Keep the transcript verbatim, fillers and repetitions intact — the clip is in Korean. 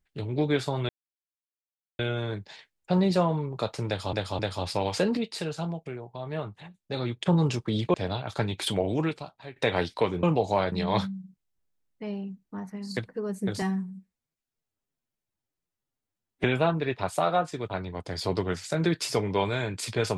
영국에서는 편의점 같은 데 가 데 가 데 가서 샌드위치를 사 먹으려고 하면 '내가 육천 원 주고 이거 되나?' 약간 이렇게 좀 억울할 다 할 때가 있거든요. 이걸 먹어야 하냐. 음. 네. 맞아요. 그거 그래서 진짜 그 사람들이 다 싸 가지고 다니는 것 같아요. 저도 그래서 샌드위치 정도는 집에서